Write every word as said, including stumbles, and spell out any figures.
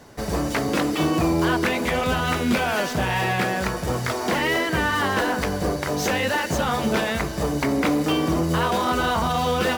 I think you'll understand when I say that something. I wanna hold you